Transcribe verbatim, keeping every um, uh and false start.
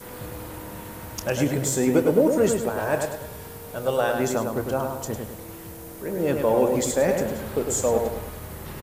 as you can see, but the water is bad and the land is unproductive. Bring me a bowl, he said, and put salt